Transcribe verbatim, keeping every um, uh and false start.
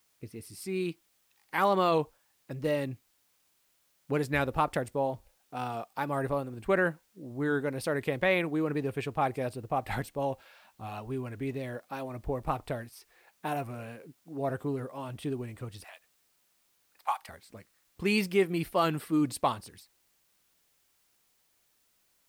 It's the S E C, Alamo, and then what is now the Pop-Tarts Bowl. Uh, I'm already following them on Twitter. We're going to start a campaign. We want to be the official podcast of the Pop-Tarts Bowl. Uh, we want to be there. I want to pour Pop-Tarts out of a water cooler onto the winning coach's head. It's Pop-Tarts. Like, please give me fun food sponsors.